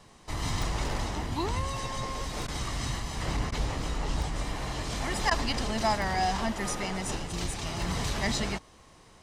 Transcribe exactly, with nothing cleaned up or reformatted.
We're just gonna get to live out our uh, Hunter's fantasies in this game. We actually get